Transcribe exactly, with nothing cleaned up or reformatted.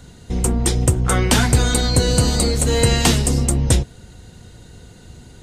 I'm not gonna lose this.